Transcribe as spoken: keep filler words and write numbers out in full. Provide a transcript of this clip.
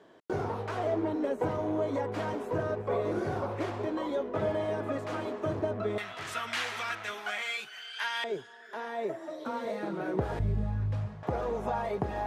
I am in the zone where you can't stop it. Hitting in your body, I feel strength with the beat. So move out the way. I, I, I am a rider, provider.